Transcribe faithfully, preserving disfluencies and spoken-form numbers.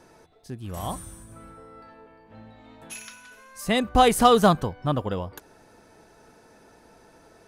次は先輩サウザント。なんだこれは。